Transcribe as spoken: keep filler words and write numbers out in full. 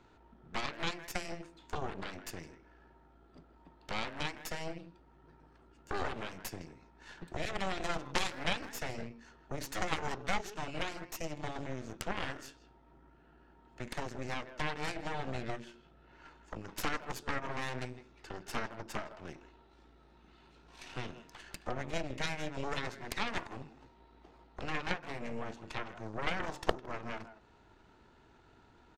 back nineteen, forward nineteen. Back nineteen, forward nineteen. When we go back nineteen, we start with additional nineteen millimeters of clearance because we have thirty-eight millimeters from the top of the spiral landing to the top of the top plate. Hmm. But we're getting down even less mechanical. No, not getting any less mechanical. What I was talking about now